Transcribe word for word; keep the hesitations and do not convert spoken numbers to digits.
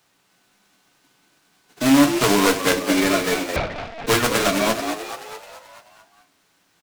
Un orso vuole perseguire la verità, quello della morte.